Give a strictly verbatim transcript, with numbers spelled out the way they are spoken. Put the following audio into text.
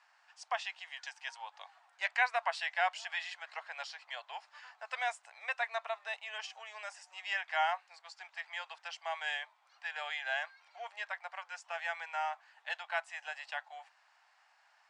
z pasieki Wilczyskie Złoto. Jak każda pasieka przywieźliśmy trochę naszych miodów, natomiast my tak naprawdę ilość uli u nas jest niewielka, w związku z tym tych miodów też mamy tyle o ile. Głównie tak naprawdę stawiamy na edukację dla dzieciaków.